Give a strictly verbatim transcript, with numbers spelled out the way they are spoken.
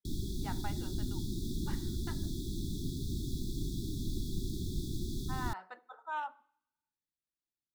อยากไปสวนสนุก ค่ะ เป็นคนชอบ